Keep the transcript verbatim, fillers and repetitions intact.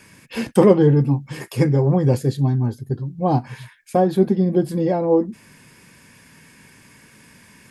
トラベルの件で思い出してしまいましたけど、まあ、最終的に別にあの